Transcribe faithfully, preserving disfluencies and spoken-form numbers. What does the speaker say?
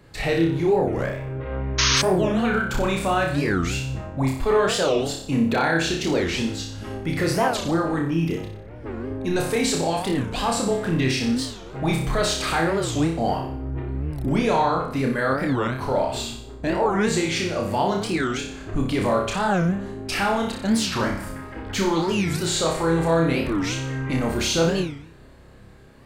headed your way. For one hundred twenty-five years, we've put ourselves in dire situations because that's where we're needed. In the face of often impossible conditions, we've pressed tirelessly on. We are the American Red Cross, an organization of volunteers who give our time, talent, and strength to relieve the suffering of our neighbors in over seventy